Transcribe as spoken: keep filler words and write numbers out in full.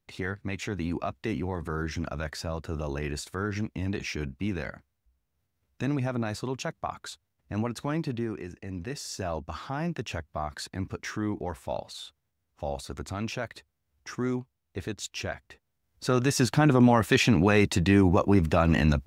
here, make sure that you update your version of Excel to the latest version, and it should be there. Then we have a nice little checkbox. And what it's going to do is in this cell behind the checkbox, input true or false. False if it's unchecked, true if it's checked. So this is kind of a more efficient way to do what we've done in the